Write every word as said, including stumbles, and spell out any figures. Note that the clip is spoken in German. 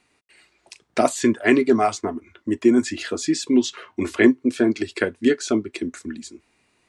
Das sind einige Maßnahmen, mit denen sich Rassismus und Fremdenfeindlichkeit wirksam bekämpfen ließen.